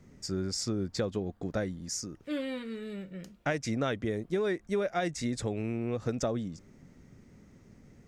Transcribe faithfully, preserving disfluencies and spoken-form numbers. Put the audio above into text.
只是叫做古代仪式。嗯嗯嗯嗯嗯。埃及那边，因为因为埃及从很早以